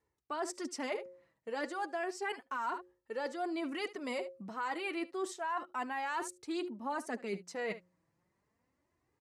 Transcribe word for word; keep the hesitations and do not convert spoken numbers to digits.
स्पष्ट छै रजोदर्शन आ रजोनिवृत्त में भारी ऋतुस्राव अनायास ठीक भऽ सकैत छै।